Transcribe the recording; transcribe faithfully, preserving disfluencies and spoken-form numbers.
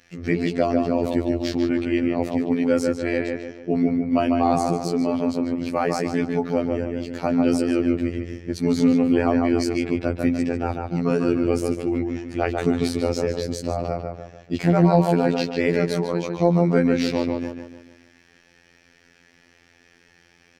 will ich gar nicht auf die Hochschule gehen, auf die Universität, um meinen Master zu machen, sondern ich weiß, ich will programmieren, ich kann das irgendwie. Jetzt muss ich nur noch lernen, wie das geht, und dann finde ich danach immer irgendwas zu tun. Vielleicht gründest du da selbst ein Startup. Ich kann aber auch vielleicht später zu euch kommen, wenn ich schon